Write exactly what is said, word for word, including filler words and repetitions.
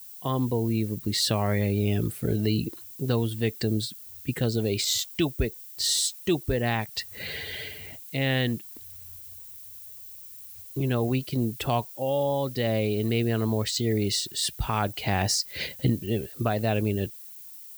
unbelievably sorry I am for the those victims because of a stupid, stupid act. And, you know, we can talk all day and maybe on a more serious podcast. And by that, I mean a